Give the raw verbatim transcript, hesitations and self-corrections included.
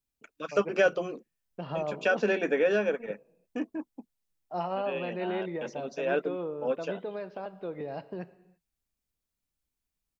मतलब क्या तुम तुम चुपचाप से हाँ। ले लेते क्या जा करके? हाँ, अरे मैंने ले यार लिया था, कसम से तभी यार, तो। तुम बहुत तभी चा, तो मैं शांत हो गया।